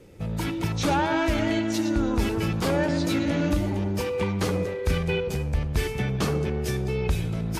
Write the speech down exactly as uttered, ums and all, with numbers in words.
Trying to impress you.